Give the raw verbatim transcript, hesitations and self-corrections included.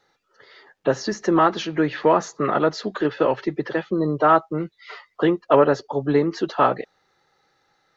Das systematische Durchforsten aller Zugriffe auf die betreffenden Daten bringt aber das Problem zutage.